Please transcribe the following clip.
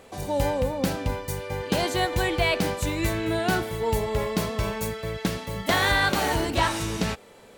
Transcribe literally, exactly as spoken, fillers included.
Trop, et je brûle dès que tu me frôles.